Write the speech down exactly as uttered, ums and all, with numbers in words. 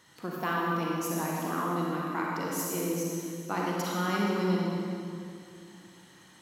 profound things that I found in my practice is by the time women